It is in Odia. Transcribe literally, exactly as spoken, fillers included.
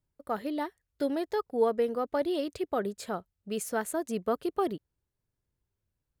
କହିଲା, ତୁମେ ତ କୂଅବେଙ୍ଗ ପରି ଏଇଠି ପଡ଼ିଛ, ବିଶ୍ଵାସ ଯିବ କିପରି?